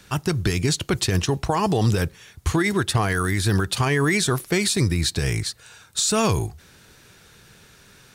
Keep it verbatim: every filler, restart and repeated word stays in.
not the biggest potential problem that pre-retirees and retirees are facing these days. So,